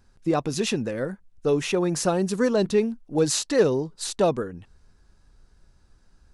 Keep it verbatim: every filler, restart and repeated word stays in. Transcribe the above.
The opposition there, though showing signs of relenting, was still stubborn.